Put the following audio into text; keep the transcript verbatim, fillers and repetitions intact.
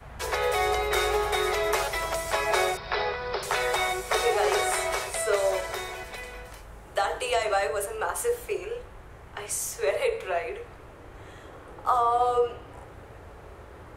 Okay guys, so that D I Y was a massive fail. I swear I tried. Um,